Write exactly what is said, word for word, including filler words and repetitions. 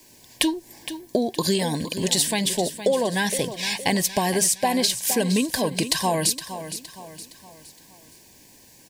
Tout ou rien, which is French for all or nothing, and it's by the Spanish flamenco guitarist